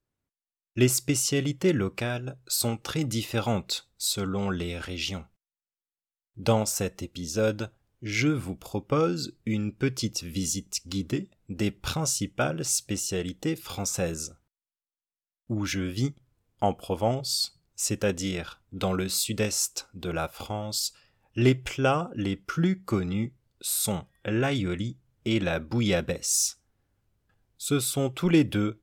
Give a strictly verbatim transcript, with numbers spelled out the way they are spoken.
Les spécialités locales sont très différentes selon les régions. Dans cet épisode, je vous propose une petite visite guidée des principales spécialités françaises. Où je vis, en Provence, c'est-à-dire dans le sud-est de la France, les plats les plus connus sont l'aïoli et la bouillabaisse. Ce sont tous les deux